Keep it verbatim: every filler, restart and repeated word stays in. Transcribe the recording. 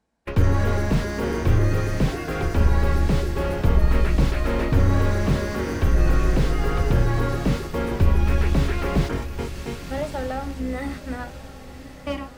No les hablaba nada, nada. Pero